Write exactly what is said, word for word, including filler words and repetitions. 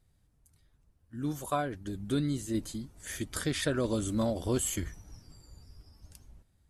L'ouvrage de Donizetti fut très chaleureusement reçu.